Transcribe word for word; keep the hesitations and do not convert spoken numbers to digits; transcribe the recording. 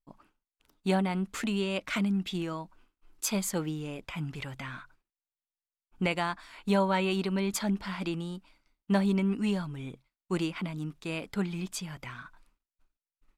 연한 풀 위에 가는 비요 채소 위에 단비로다. 내가 여호와의 이름을 전파하리니 너희는 위엄을 우리 하나님께 돌릴지어다.